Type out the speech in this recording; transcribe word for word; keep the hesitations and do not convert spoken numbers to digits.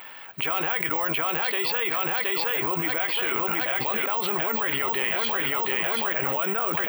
John Hagedorn, John Hagedorn, stay safe, John Hagedorn, stay safe. We'll be back soon. We'll be back one thousand one radio days, one radio days, and one note.